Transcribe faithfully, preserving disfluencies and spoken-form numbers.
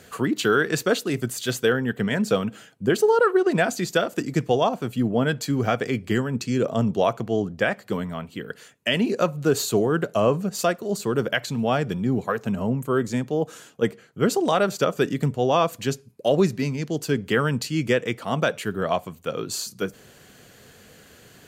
creature, especially if it's just there in your command zone, there's a lot of really nasty stuff that you could pull off if you wanted to have a guaranteed unblockable deck going on here. Any of the Sword of cycle, Sword of X and Y, the new Hearth and Home, for example, like there's a lot of stuff that you can pull off just always being able to guarantee get a combat trigger off of those. The